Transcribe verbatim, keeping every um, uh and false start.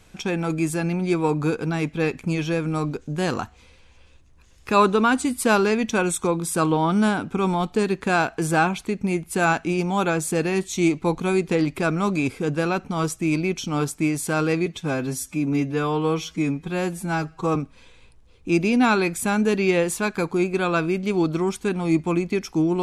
značajnog i zanimljivog najpre književnog dela. Kao domaćica levičarskog salona, promoterka, zaštitnica i, mora se reći, pokroviteljka mnogih delatnosti i ličnosti sa levičarskim ideološkim predznakom, Irina Aleksandar je svakako igrala vidljivu društvenu i političku ulogu